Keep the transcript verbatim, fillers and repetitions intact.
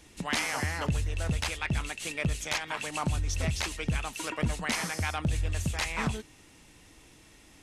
The way they love to get like I'm the king of the town. The way my money stacks stupid, got them flipping around. I got them digging the sound.